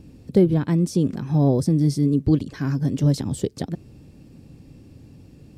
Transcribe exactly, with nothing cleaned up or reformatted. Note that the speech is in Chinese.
对，比较安静，然后甚至是你不理他，他可能就会想要睡觉。